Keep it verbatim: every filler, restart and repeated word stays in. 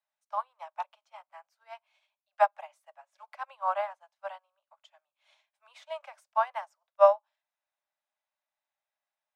Stojí na parkete a tancuje iba pre seba, s rukami hore a zatvorenými očami. V myšlienkach spojená s hudbou